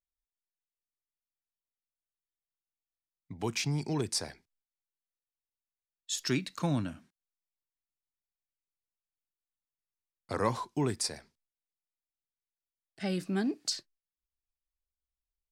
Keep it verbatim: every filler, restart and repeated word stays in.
Boční ulice. Street corner. Roh ulice. Pavement.